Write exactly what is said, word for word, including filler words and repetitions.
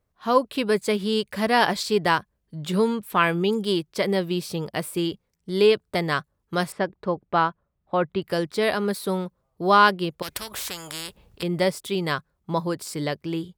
ꯍꯧꯈꯤꯕ ꯆꯍꯤ ꯈꯔ ꯑꯁꯤꯗ ꯓꯨꯝ ꯐꯥꯔꯃꯤꯡꯒꯤ ꯆꯠꯅꯕꯤꯁꯤꯡ ꯑꯁꯤ ꯂꯦꯞꯇꯅ ꯃꯁꯛ ꯊꯣꯛꯄ ꯍꯣꯔꯇꯤꯀꯜꯆꯔ ꯑꯃꯁꯨꯡ ꯋꯥꯒꯤ ꯄꯣꯠꯊꯣꯛꯁꯤꯡꯒꯤ ꯏꯟꯗꯁꯇ꯭ꯔꯤꯅ ꯃꯍꯨꯠ ꯁꯤꯜꯂꯛꯂꯤ꯫